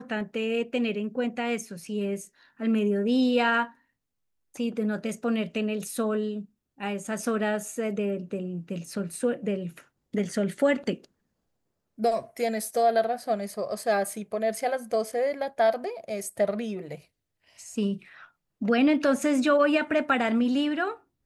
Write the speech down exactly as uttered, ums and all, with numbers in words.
importante tener en cuenta eso, si es al mediodía, si te notes ponerte en el sol a esas horas eh, de- del, del sol, su- del, del sol fuerte. No, tienes toda la razón, eso, o sea, si ponerse a las doce de la tarde es terrible. Sí. Bueno, entonces yo voy a preparar mi libro